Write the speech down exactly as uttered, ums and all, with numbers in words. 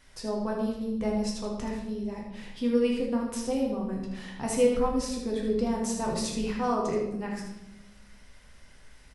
till one evening Dennis told Daphne that he really could not stay a moment, as he had promised to go to a dance that was to be held in the next